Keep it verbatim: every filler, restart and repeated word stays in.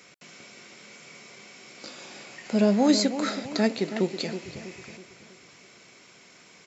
паровозик таки туки